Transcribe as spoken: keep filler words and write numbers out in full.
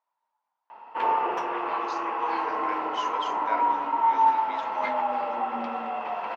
El distrito federal renunció a su cargo en julio del mismo año.